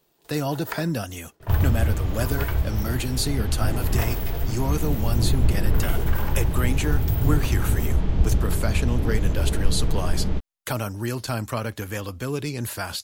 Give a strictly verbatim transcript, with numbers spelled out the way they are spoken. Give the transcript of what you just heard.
They all depend on you. No matter the weather, emergency, or time of day, you're the ones who get it done. At Grainger, we're here for you with professional-grade industrial supplies. Count on real-time product availability and fast